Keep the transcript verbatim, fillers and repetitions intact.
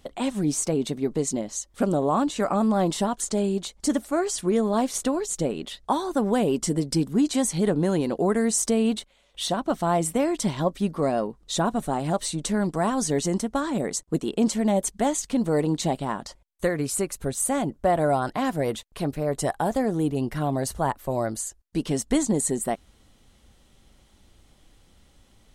at every stage of your business. From the launch your online shop stage to the first real-life store stage, all the way to the did we just hit a million orders stage, Shopify's there to help you grow. Shopify helps you turn browsers into buyers with the internet's best converting checkout. thirty-six percent better on average compared to other leading commerce platforms. Because businesses that